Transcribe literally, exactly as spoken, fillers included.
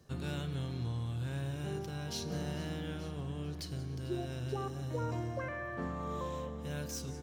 가면 뭐해 다시 내려올 텐데 약속